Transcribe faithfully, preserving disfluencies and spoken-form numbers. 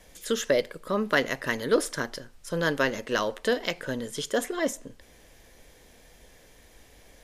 zu spät gekommen, weil er keine Lust hatte, sondern weil er glaubte, er könne sich das leisten.